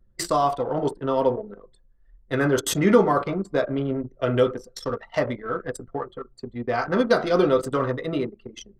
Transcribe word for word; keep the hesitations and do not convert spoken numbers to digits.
soft or almost inaudible note. And then there's tenuto markings that mean a note that's sort of heavier. It's important to, to do that. And then we've got the other notes that don't have any indication.